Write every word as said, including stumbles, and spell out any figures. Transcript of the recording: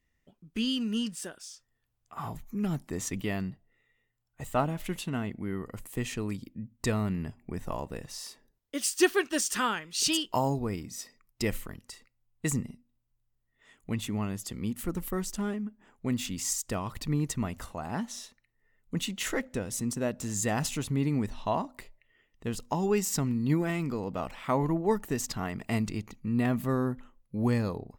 B needs us. Oh, not this again. I thought after tonight we were officially done with all this. It's different this time. She... It's always different, isn't it? When she wanted us to meet for the first time? When she stalked me to my class? When she tricked us into that disastrous meeting with Hawk? There's always some new angle about how it'll work this time, and it never will.